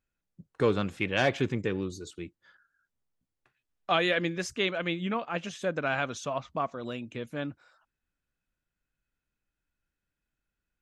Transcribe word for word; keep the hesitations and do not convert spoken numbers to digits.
goes undefeated. I actually think they lose this week. Oh, uh, yeah. I mean, this game, I mean, you know, I just said that I have a soft spot for Lane Kiffin.